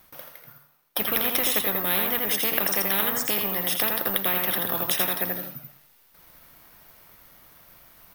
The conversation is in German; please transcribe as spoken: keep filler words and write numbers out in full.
Die politische Gemeinde besteht aus der namensgebenden Stadt und weiteren Ortschaften.